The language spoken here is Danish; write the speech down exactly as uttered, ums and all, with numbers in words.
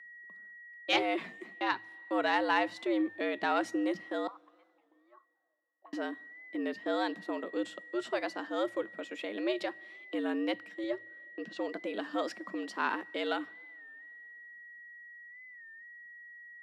Ja, øh, ja, hvor der er livestream. Øh, der er også en nethader. Altså, en nethader er en person, der udtrykker sig hadfuldt på sociale medier. Eller en netkriger, en person, der deler hadske kommentarer eller